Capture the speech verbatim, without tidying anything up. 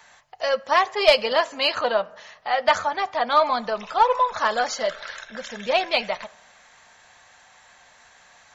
پرتو یک گلاس میخورم. در خانه تنها ماندم، کارم هم خلاص شد. گفتم بیایم یک دقیقه